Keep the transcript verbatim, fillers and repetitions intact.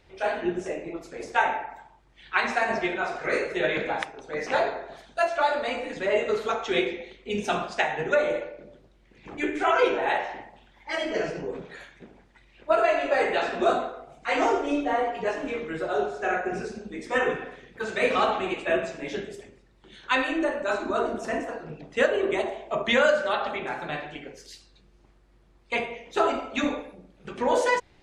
Try to do the same thing with space-time. Einstein has given us a great theory of classical space-time. Let's try to make these variables fluctuate in some standard way. You try that, and it doesn't work. What do I mean by it doesn't work? I don't mean that it doesn't give results that are consistent with the experiment, because it's very hard to make experiments to measure these things. I mean that it doesn't work in the sense that the theory you get appears not to be mathematically consistent. Okay, so you, the process